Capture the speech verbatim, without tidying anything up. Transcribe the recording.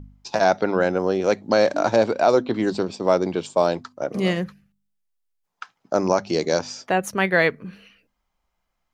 happen randomly. Like my, I have other computers are surviving just fine. I don't yeah. know. Unlucky, I guess. That's my gripe.